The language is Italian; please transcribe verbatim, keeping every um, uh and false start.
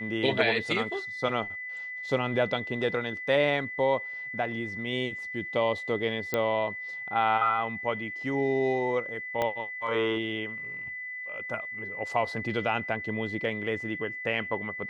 Quindi dopo mi Ok, sono, anche- tipo? sono- sono andato anche indietro nel tempo, dagli Smiths piuttosto che ne so, a un po' di Cure e poi mh, ta- ho, fa- ho sentito tanta anche musica inglese di quel tempo, come